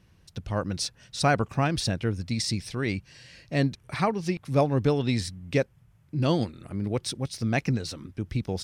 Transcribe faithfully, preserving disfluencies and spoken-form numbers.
Department's Cybercrime Center of the D C three. And how do the vulnerabilities get known? I mean, what's what's the mechanism? Do people